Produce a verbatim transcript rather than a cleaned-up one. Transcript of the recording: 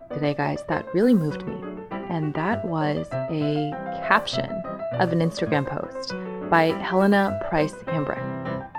today, guys, that really moved me. And that was a caption of an Instagram post by Helena Price Hambrick.